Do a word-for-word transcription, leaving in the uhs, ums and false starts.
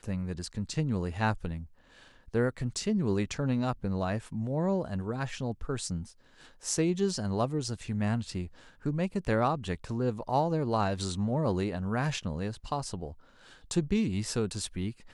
thing that is continually happening. There are continually turning up in life moral and rational persons, sages and lovers of humanity, who make it their object to live all their lives as morally and rationally as possible, to be, so to speak,